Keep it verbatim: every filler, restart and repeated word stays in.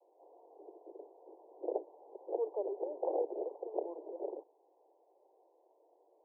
Сколько людей живет в Люксембурге?